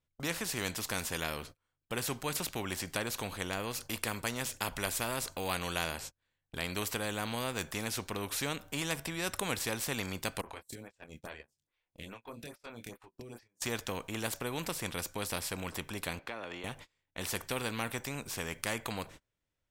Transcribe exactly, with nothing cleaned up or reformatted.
Viajes y eventos cancelados, presupuestos publicitarios congelados y campañas aplazadas o anuladas. La industria de la moda detiene su producción y la actividad comercial se limita por cuestiones sanitarias. En un contexto en el que el futuro es incierto y las preguntas sin respuestas se multiplican cada día, el sector del marketing se decae como